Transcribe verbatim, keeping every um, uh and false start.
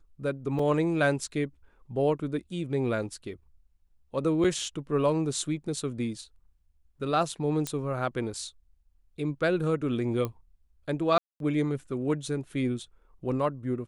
that the morning landscape bore to the evening landscape, or the wish to prolong the sweetness of these, the last moments of her happiness, impelled her to linger and to ask William if the woods and fields were not beautiful.